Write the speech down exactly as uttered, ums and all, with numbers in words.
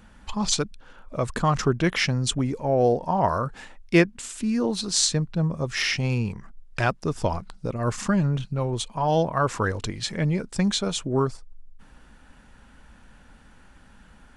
Opposite of contradictions we all are, it feels a symptom of shame at the thought that our friend knows all our frailties and yet thinks us worth